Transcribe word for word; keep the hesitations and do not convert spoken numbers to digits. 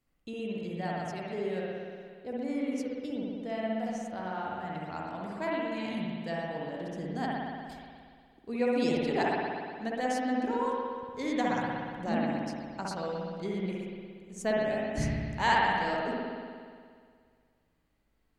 in i den. Alltså jag blir ju jag blir liksom inte den bästa människan om mig själv när jag inte håller rutiner. Och jag vet ju det. Men det som är bra i det här däremot, alltså i mitt sämre, är att jag